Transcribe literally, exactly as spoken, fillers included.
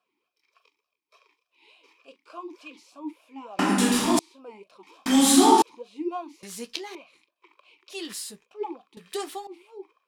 Et quand ils s'enflamment pour transmettre aux autres humains ces éclairs, qu'ils se plantent devant vous